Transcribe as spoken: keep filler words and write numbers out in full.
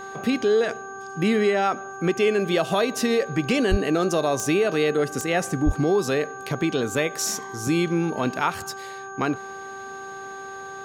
Kapitel, die wir, mit denen wir heute beginnen in unserer Serie durch das erste Buch Mose, Kapitel sechs, sieben und acht. Man